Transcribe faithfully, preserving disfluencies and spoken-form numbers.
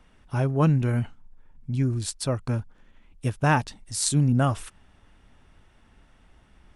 I wonder, mused Circa, if that is soon enough.